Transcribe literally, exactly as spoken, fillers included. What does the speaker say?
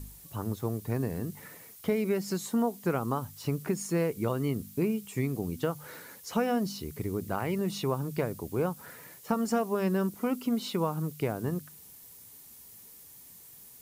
방송되는 케이비에스 수목 드라마 징크스의 연인의 주인공이죠. 서연 씨 그리고 나인우 씨와 함께 할 거고요. 삼, 사 부에는 폴킴 씨와 함께하는